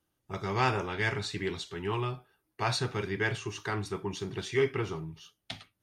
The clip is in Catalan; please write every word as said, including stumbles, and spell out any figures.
Acabada la Guerra Civil espanyola, passa per diversos camps de concentració i presons.